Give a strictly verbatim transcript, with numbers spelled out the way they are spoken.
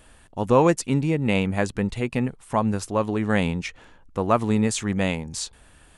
Although its Indian name has been taken from this lovely range, the loveliness remains.